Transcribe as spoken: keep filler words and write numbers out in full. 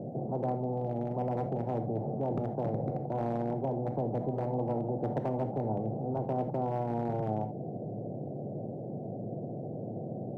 madaming malakas na hagi galing sa uh, galing sa iba't ibang lugar dito sa Pangasinan. Nasa sa